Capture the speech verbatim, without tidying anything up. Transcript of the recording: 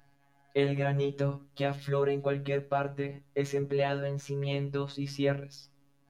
El granito, que aflora en cualquier parte, es empleado en cimientos y cierres.